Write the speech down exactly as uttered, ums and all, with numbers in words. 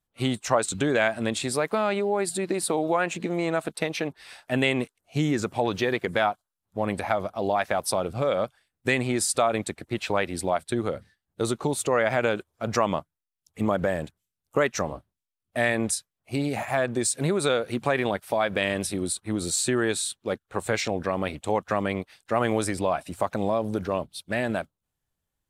he tries to do that. And then she's like, oh, you always do this, or why aren't you giving me enough attention? And then he is apologetic about wanting to have a life outside of her. Then he is starting to capitulate his life to her. There was a cool story. I had a, a drummer in my band, great drummer. And he had this, and he was a, he played in like five bands. He was, he was a serious, like professional drummer. He taught drumming. Drumming was his life. He fucking loved the drums. Man, that